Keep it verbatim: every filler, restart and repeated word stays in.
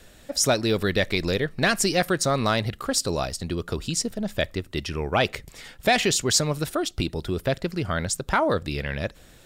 Slightly over a decade later, Nazi efforts online had crystallized into a cohesive and effective digital Reich. Fascists were some of the first people to effectively harness the power of the internet